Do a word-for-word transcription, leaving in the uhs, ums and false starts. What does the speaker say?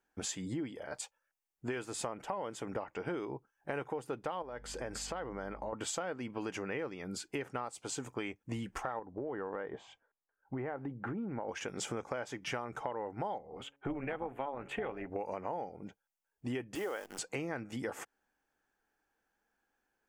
M C U yet. There's the Sontarans from Doctor Who, and of course the Daleks and Cybermen are decidedly belligerent aliens, if not specifically the Proud Warrior race. We have the Green Martians from the classic John Carter of Mars, who never voluntarily were unarmed, the Adirans and the